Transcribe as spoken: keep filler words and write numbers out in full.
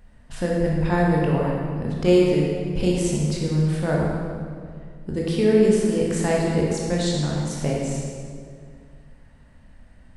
Philip Parador of David pacing to and fro, with a curiously excited expression on his face.